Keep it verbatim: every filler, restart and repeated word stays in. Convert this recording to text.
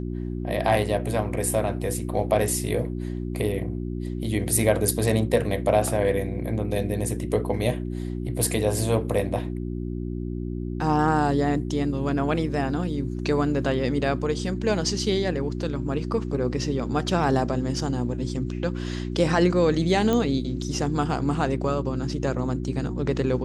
eh, a ella, pues a un restaurante así como parecido, que, y yo investigar después en internet para saber en, en dónde venden ese tipo de comida, y pues que ella se sorprenda. Ah, ya entiendo. Bueno, buena idea, ¿no? Y qué buen detalle. Mira, por ejemplo, no sé si a ella le gustan los mariscos, pero qué sé yo, machos a la parmesana, por ejemplo, que es algo liviano y quizás más, más adecuado para una cita romántica, ¿no? Porque te lo